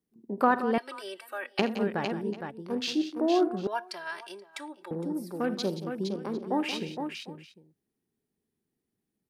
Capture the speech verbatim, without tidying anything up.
got lemonade for everybody, and she poured water in two bowls for Jalebi and Ocean.